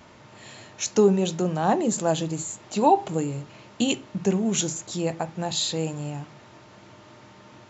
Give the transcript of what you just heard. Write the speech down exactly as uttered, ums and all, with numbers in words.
что между нами сложились теплые и дружеские отношения.